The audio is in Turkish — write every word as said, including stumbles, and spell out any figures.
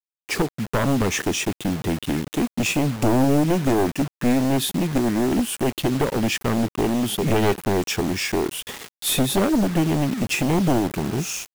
çok bambaşka şekilde girdik. İşin doğumunu gördük, büyümesini görüyoruz ve kendi alışkanlıklarımızı yönetmeye çalışıyoruz. Sizler bu dönemin içine doğdunuz.